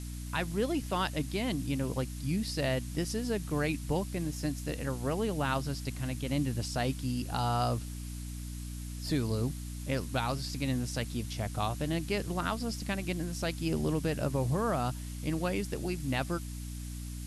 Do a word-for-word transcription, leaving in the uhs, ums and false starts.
I really thought, again, you know, like you said, this is a great book in the sense that it really allows us to kind of get into the psyche of Sulu. It allows us to get into the psyche of Chekhov, and it get, allows us to kind of get into the psyche a little bit of Uhura in ways that we've never